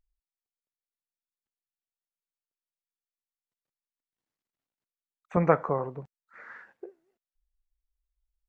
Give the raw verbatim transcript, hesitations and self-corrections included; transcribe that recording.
Sono d'accordo.